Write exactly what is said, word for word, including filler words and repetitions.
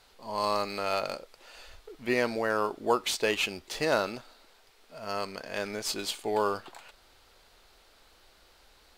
on uh, VMware Workstation ten, um, and this is for